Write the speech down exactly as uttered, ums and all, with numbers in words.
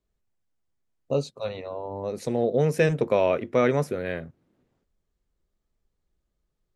確かにな。その温泉とかいっぱいありますよね。